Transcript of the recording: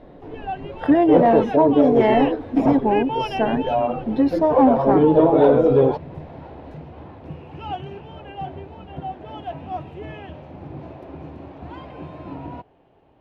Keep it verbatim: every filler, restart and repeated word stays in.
Rue La Fourmilière, zéro cinq, deux cents Embrun.